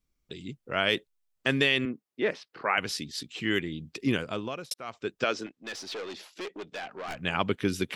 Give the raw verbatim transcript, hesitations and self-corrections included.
right? And then, yes, privacy, security, you know, a lot of stuff that doesn't necessarily fit with that right now because the